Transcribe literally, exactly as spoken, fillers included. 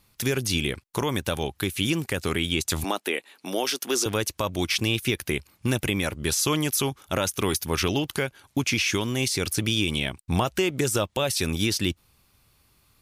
твердили. Кроме того, кофеин, который есть в мате, может вызывать побочные эффекты, например, бессонницу, расстройство желудка, учащенное сердцебиение. Мате безопасен, если